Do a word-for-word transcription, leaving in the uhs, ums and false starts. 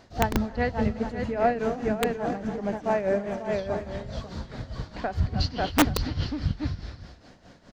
Zahlen im Hotel für vier Euro, vier Euro, eins Komma zwei Euro, krass, krass.